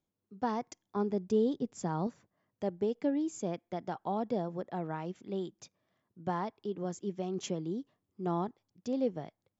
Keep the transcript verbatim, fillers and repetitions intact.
But on the day itself, the bakery said that the order would arrive late, but it was eventually not delivered.